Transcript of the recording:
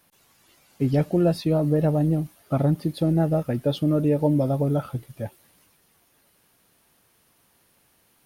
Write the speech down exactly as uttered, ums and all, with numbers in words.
Eiakulazioa bera baino, garrantzitsuena da gaitasun hori egon badagoela jakitea.